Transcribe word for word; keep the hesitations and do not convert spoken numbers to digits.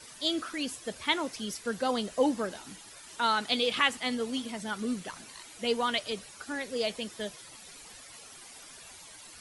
increased the penalties for going over them. Um, and it has, and the league has not moved on that. They want to, it currently, I think the